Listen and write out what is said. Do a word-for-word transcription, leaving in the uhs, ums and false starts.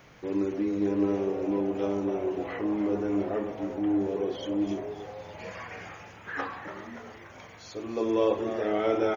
ونبينا ومولانا محمدا عبده ورسوله صلى الله تعالى